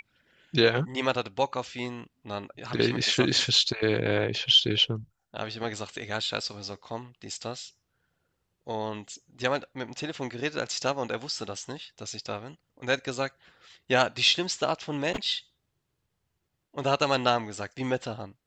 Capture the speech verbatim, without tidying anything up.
Ja, Niemand hatte Bock auf ihn. Und dann habe ich immer ich, ich gesagt, verstehe, äh, ich verstehe schon. habe ich immer gesagt, egal, scheiß drauf, er soll kommen, dies, das. Und die haben halt mit dem Telefon geredet, als ich da war, und er wusste das nicht, dass ich da bin. Und er hat gesagt, ja, die schlimmste Art von Mensch. Und da hat er meinen Namen gesagt, wie Metehan.